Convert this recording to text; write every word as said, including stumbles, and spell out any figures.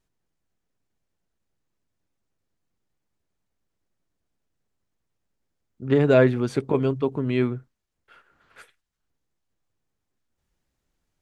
Verdade, você comentou comigo.